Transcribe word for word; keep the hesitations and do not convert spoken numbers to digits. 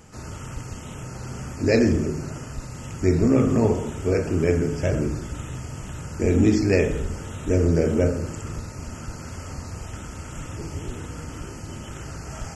That is good. They do not know where to get the service. They are misled. They are weapons.